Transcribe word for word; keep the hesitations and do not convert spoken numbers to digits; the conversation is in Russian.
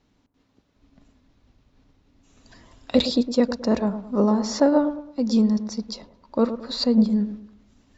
архитектора власова одиннадцать корпус один